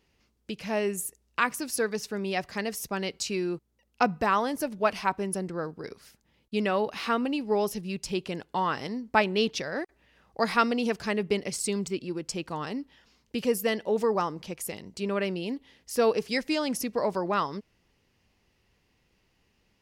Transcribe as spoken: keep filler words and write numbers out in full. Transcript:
because acts of service for me, I've kind of spun it to a balance of what happens under a roof. You know, how many roles have you taken on by nature, or how many have kind of been assumed that you would take on? Because then overwhelm kicks in. Do you know what I mean? So if you're feeling super overwhelmed,